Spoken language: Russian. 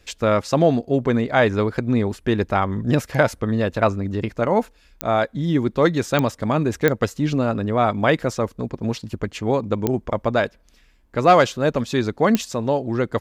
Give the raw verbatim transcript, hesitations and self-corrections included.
что в самом OpenAI за выходные успели там несколько раз поменять разных директоров, и в итоге Сэма с командой скоропостижно наняла Microsoft, ну, потому что, типа, чего добру пропадать. Казалось, что на этом все и закончится, но уже ко